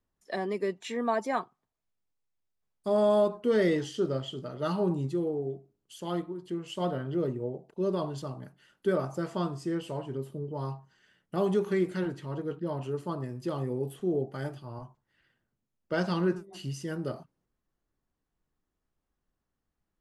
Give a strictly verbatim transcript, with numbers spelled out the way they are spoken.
呃那个芝麻酱。哦，对，是的，是的，然后你就刷一锅，就是刷点热油泼到那上面。对了，再放一些少许的葱花，然后你就可以开始调这个料汁，放点酱油、醋、白糖，白糖是提鲜的。